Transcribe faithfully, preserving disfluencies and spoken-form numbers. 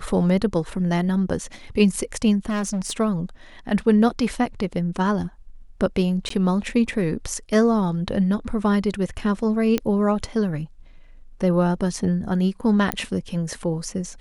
formidable from their numbers, being sixteen thousand strong, and were not defective in valour, but being tumultuary troops, ill-armed, and not provided with cavalry or artillery. They were but an unequal match for the king's forces,